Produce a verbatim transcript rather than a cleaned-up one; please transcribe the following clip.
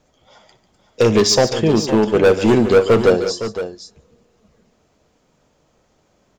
Elle est centrée autour de la ville de Rodez.